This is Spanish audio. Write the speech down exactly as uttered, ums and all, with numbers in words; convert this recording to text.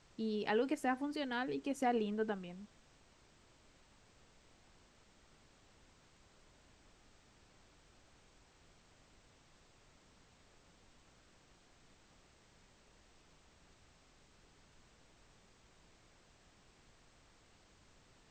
y algo que sea funcional y que sea lindo también.